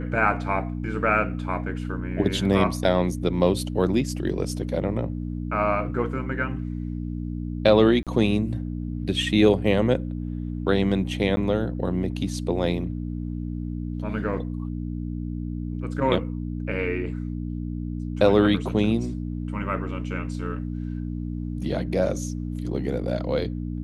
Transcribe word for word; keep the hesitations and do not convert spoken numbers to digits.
bad top. These are bad topics for me. Which name uh, sounds the most or least realistic? I don't know. Uh, go through them again. Ellery Queen, Dashiell Hammett, Raymond Chandler, or Mickey Spillane. I'm gonna go. Let's go yep. with A. Ellery Queen. Twenty-five percent chance here. Yeah, I guess if you look at it that way.